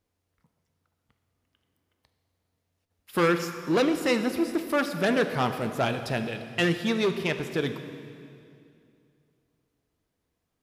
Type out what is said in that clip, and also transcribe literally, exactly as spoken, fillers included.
First, let me say this was the first vendor conference I'd attended, and the Helio campus did a